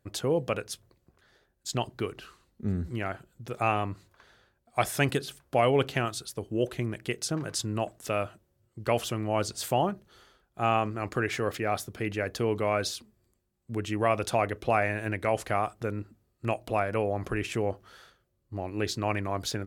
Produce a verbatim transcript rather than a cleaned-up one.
on tour, but it's it's not good. Mm. You know, the, um, I think it's by all accounts it's the walking that gets him. It's not the golf swing wise. It's fine. Um, I'm pretty sure if you ask the P G A Tour guys, would you rather Tiger play in a golf cart than not play at all? I'm pretty sure, well, at least ninety-nine percent